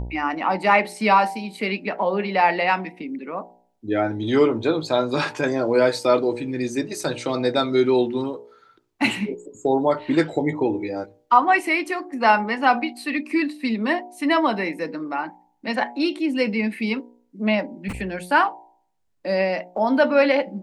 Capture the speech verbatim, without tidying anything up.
Yani acayip siyasi içerikli, ağır ilerleyen bir filmdir o. Yani biliyorum canım, sen zaten yani o yaşlarda o filmleri izlediysen şu an neden böyle olduğunu sormak bile komik olur yani. Ama şey çok güzel. Mesela bir sürü kült filmi sinemada izledim ben. Mesela ilk izlediğim film düşünürsem, e, onda böyle